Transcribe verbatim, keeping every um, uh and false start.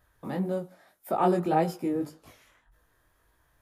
am Ende für alle gleich gilt.